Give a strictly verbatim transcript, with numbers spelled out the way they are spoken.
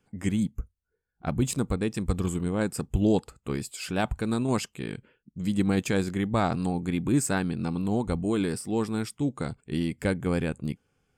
гриб. Обычно под этим подразумевается плод, то есть шляпка на ножке, видимая часть гриба, но грибы сами намного более сложная штука, и, как говорят, не